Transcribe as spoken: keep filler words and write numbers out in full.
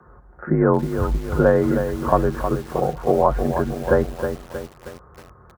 Fields plays college football for Washington State.